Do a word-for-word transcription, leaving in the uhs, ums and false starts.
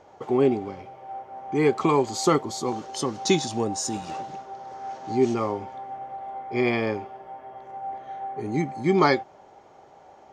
anyway. They'll close the circle so, so the teachers wouldn't see you, you know, and and you you might